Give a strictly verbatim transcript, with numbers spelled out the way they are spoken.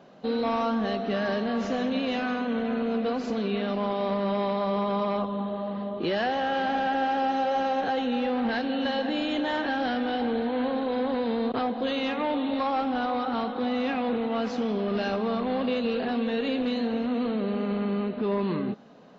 الله كان سميعا بصيرا يا أيها الذين آمنوا أطيعوا الله وأطيعوا الرسول وأولي الأمر منكم